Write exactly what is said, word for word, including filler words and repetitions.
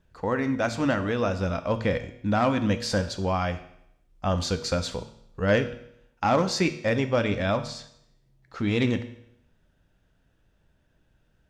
Courting, that's when I realized that, I, okay, now it makes sense why I'm successful, right? I don't see anybody else creating a